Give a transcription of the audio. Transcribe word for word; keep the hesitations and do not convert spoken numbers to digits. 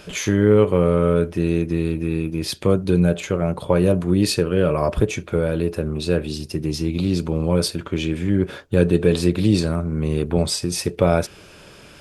Nature, euh, des, des, des, des spots de nature incroyables, oui, c'est vrai. Alors après, tu peux aller t'amuser à visiter des églises. Bon, moi, celle que j'ai vue, il y a des belles églises, hein, mais bon, c'est c'est pas